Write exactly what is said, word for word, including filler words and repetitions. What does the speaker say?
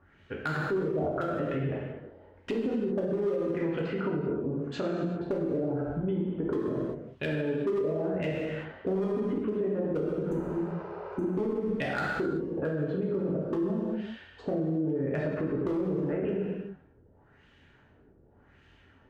Dan aku letakkan adanya. Det kan vi have ud af demokratikommissionen, som, som er min bekymring. Øh, det er, at over ti procent af de danske politikere er aktive, øh, som ikke kun er kvinder, som øh, altså på det både nationale